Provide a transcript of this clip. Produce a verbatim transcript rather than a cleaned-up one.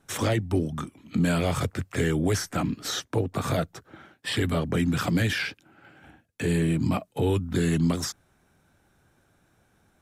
פרייבורג מארחת את ווסטהאם, ספורט אחת, שבע ארבעים וחמש, מאוד מרס...